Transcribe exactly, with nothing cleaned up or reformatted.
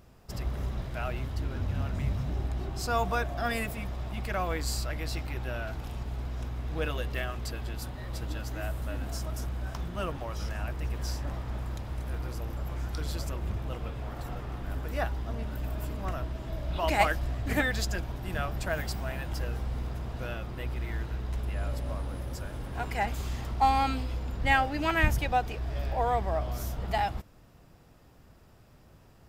value to it, you know what I mean? So, but I mean, if you you could always, I guess you could uh, whittle it down to just to just that, but it's, it's a little more than that. I think it's there's a there's just a little bit more to it than that. But yeah, I mean, if you want to ballpark, okay. Or just to you know try to explain it to the naked ear, then yeah, that's probably what I would say. Okay. Um. Now we want to ask you about the Ouroboros. That